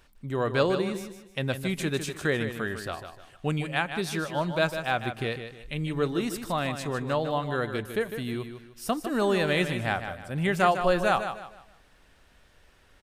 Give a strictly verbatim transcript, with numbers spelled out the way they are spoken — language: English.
your abilities, and the future that you're creating for yourself. When you act as your own best advocate and you release clients who are no longer a good fit for you, something really amazing happens. And here's how it plays out.